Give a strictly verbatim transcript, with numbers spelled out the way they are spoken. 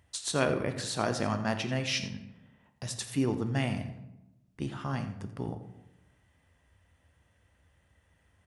So exercise our imagination as to feel the man behind the bull.